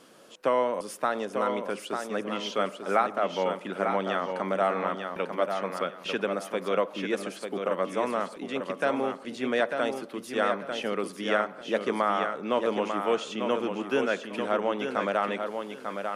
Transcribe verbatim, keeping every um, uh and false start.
To zostanie z nami też przez najbliższe lata, bo Filharmonia Kameralna od dwa tysiące siedemnastego roku jest już współprowadzona i dzięki temu widzimy, jak ta instytucja się rozwija, jakie ma nowe możliwości, nowy budynek Filharmonii Kameralnej.